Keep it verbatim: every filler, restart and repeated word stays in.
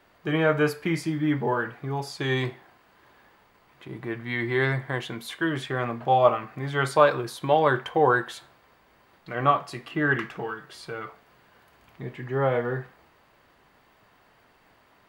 Then you have this P C B board. You'll see, get you a good view here, there's some screws here on the bottom. These are slightly smaller Torx. They're not security Torx, so you get your driver.